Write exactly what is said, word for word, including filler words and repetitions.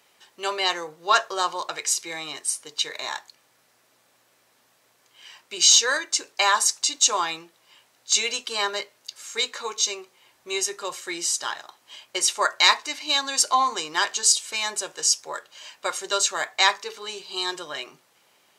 no matter what level of experience that you're at. Be sure to ask to join Judy Gamet Free Coaching Musical Freestyle. It's for active handlers only, not just fans of the sport, but for those who are actively handling